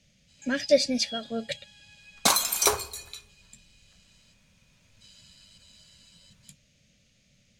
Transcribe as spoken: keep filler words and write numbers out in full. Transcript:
Mach dich nicht verrückt.